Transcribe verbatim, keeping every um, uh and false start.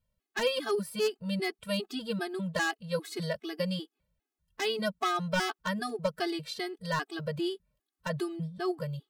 ꯑꯩ ꯍꯧꯖꯤꯛ ꯃꯤꯅꯠ ꯇ꯭ꯋꯦꯟꯇꯤꯒꯤ ꯃꯅꯨꯡꯗ ꯌꯧꯁꯤꯜꯂꯛꯂꯒꯅꯤ꯫ ꯑꯩꯅ ꯄꯥꯝꯕ ꯑꯅꯧꯕ ꯀꯂꯦꯛꯁꯟ ꯂꯥꯛꯂꯕꯗꯤ ꯑꯗꯨꯝ ꯂꯧꯒꯅꯤ꯫